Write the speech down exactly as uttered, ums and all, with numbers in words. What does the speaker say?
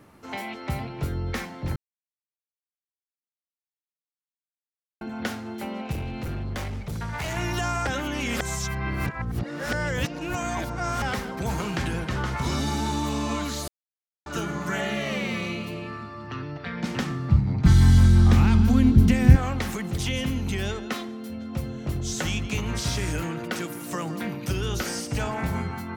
Shelter from the storm.